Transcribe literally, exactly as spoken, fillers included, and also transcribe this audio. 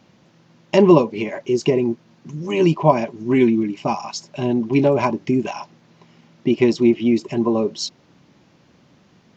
envelope here is getting really quiet really, really fast, and we know how to do that because we've used envelopes